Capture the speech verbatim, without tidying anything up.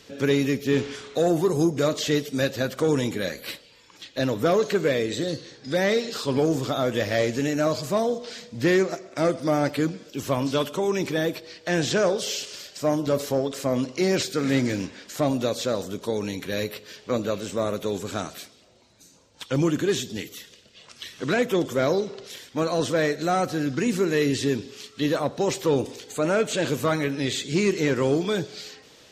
predikte over hoe dat zit met het koninkrijk. En op welke wijze wij, gelovigen uit de heidenen in elk geval, deel uitmaken van dat koninkrijk en zelfs van dat volk van eerstelingen van datzelfde koninkrijk, want dat is waar het over gaat. En moeilijker is het niet. Het blijkt ook wel, maar als wij later de brieven lezen die de apostel vanuit zijn gevangenis hier in Rome